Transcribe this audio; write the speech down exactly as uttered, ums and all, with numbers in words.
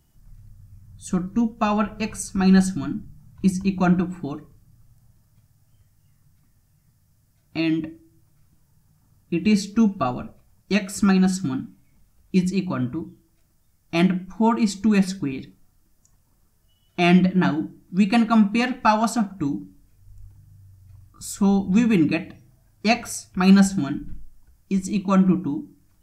So two power x minus one is equal to four, and it is two power x minus one is equal to, and four is two square. And now we can compare powers of two. So we will get x minus one is equal to two,